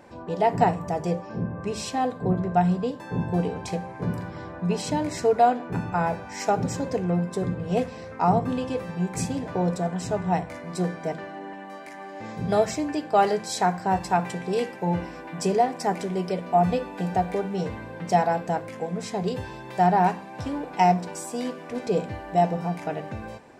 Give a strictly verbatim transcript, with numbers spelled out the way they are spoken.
এলাকায় তাদের বিশাল কর্মী বাহিনী গড়ে ওঠে। বিশাল শোডাউন আর শত শত লোকজন নিয়ে আওয়ামী লীগের মিছিল ও জনসভায় যোগ দেন। নরসিংদী কলেজ শাখা ছাত্রলীগ ও জেলা ছাত্রলীগের অনেক নেতাকর্মী যারা তার অনুসারী, তারা কিউ অ্যান্ড সি টুটে ব্যবহার করেন।